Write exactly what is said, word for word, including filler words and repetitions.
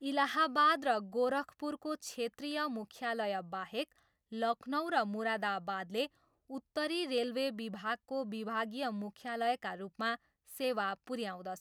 इलाहाबाद र गोरखपुरको क्षेत्रीय मुख्यालयबाहेक लखनऊ र मुरादाबादले उत्तरी रेलवे विभागको विभागीय मुख्यालयका रूपमा सेवा पुऱ्याउँदछ।